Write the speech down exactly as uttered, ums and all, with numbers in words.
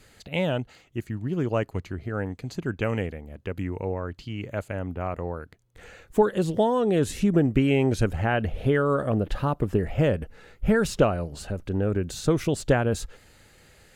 And if you really like what you're hearing, consider donating at W O R T F M dot org. For as long as human beings have had hair on the top of their head, hairstyles have denoted social status